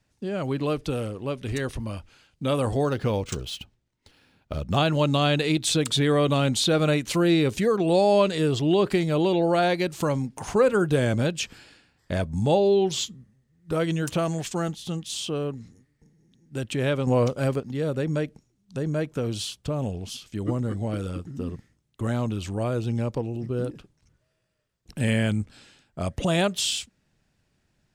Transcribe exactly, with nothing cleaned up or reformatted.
Yeah, we'd love to love to hear from a, another horticulturist. Uh, nine one nine, eight six zero, nine seven eight three. If your lawn is looking a little ragged from critter damage, have moles dug in your tunnels, for instance, uh, that you haven't, haven't, yeah, they make they make those tunnels, if you're wondering why the, the ground is rising up a little bit. And uh, plants